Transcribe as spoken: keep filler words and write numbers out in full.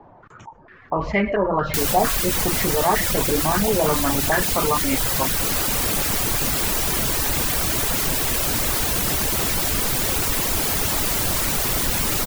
El centre de la ciutat és considerat Patrimoni de la Humanitat per la UNESCO.